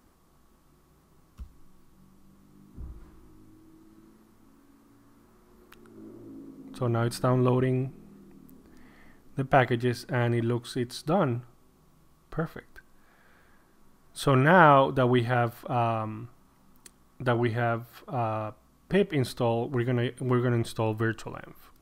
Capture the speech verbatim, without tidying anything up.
So now it's downloading the packages and it looks it's done. Perfect. So now that we have um, that we have uh, pip installed, we're gonna we're gonna install virtualenv.